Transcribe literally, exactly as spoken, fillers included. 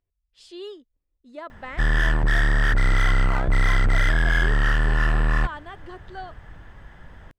शी, या बँक मॅनेजरने माझा कार्ड साफ करण्यासाठी माझं बोट कानात घातलं.